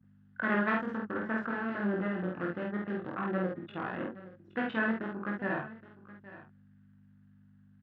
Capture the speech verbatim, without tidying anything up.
care învață să folosească noile modele de proteze pentru ambele picioare, speciale pentru cățărași.